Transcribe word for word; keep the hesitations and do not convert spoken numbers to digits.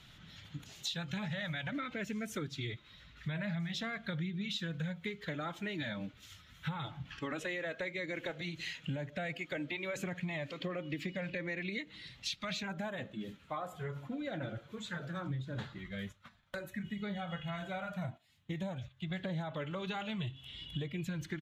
श्रद्धा है मैडम, आप ऐसे मत सोचिए। मैंने हमेशा कभी भी श्रद्धा के खिलाफ नहीं गया हूँ। हाँ, थोड़ा सा ये रहता है कि अगर कभी लगता है कि कंटिन्यूअस रखने हैं तो थोड़ा डिफिकल्ट है मेरे लिए, पर श्रद्धा रहती है। पास रखूँ या ना रखूँ, श्रद्धा हमेशा रहती है गाइस। संस्कृति को यहाँ बैठाया जा रहा था इधर कि बेटा यहाँ पढ़ लो उजाले में, लेकिन संस्कृति